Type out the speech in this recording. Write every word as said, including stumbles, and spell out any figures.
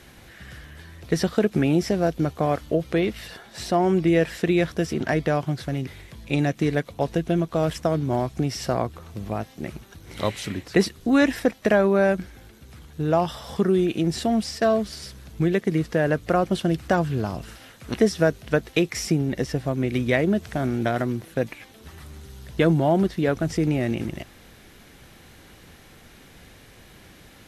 Dis 'n groep mense wat mekaar ophef, saam deur vreugdes en uitdagings van die en natuurlik altyd by mekaar staan, maak nie saak wat nie. Absoluut. Dis oor vertroue, lag, groei en soms selfs moeilike liefde. Hulle praat ons van die tough love. Dit is wat wat ek sien is 'n familie. Jy moet kan daarom vir jou ma moet vir jou kan sê nee nee nee.